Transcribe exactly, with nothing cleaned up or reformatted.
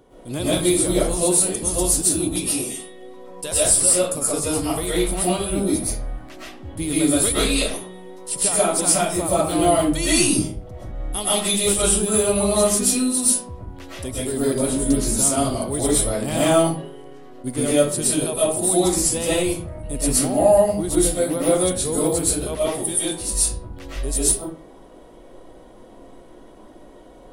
And that, that means we are closer and closer to the weekend. That's, that's what's up, because that's my favorite point of the week. B M S Radio, Chicago's hot hip hop and R and B. I'm D J Special Play on the ones and twos. Thank you very much for listening to the sound of my voice right now. We get up to the upper forties today, and tomorrow we expect weather to go into the upper fifties. It's